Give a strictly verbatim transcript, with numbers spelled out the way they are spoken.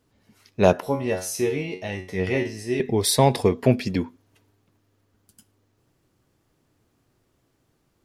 La première série a été réalisée au Centre Pompidou.